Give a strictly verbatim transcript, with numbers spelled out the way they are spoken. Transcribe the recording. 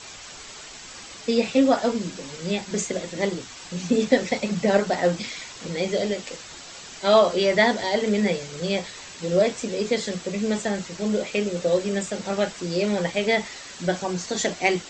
هي حلوه قوي يعني، هي بس بقت غاليه هي بقت ضربه قوي. انا عايزه اقول لك اه هي دهب اقل منها يعني. هي دلوقتي بقيتي عشان تروحي مثلا في فندق حلو وتقعدي مثلا اربع ايام ولا حاجه ب خمستاشر الف